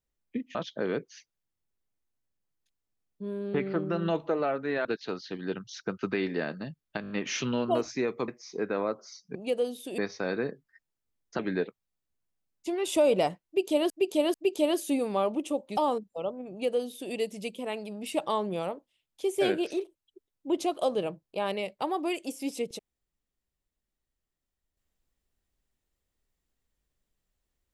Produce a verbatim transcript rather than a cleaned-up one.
üç var. Evet. Takıldığım Hmm. noktalarda yerde çalışabilirim. Sıkıntı değil yani. Hani şunu Ko- nasıl yapabiliriz, edevat Ya da su vesaire yapabilirim. Şimdi şöyle bir kere bir kere bir kere suyum var. Bu çok güzel. Almıyorum ya da su üretecek herhangi bir şey almıyorum. Kesinlikle Evet. ilk bıçak alırım. Yani ama böyle İsviçre